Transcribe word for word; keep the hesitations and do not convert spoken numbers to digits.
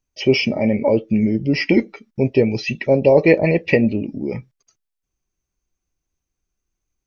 Zwischen einem alten Möbelstück und der Musikanlage eine Pendeluhr.